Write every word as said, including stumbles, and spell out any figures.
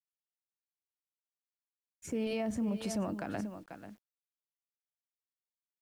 Sí, hace muchísimo calor.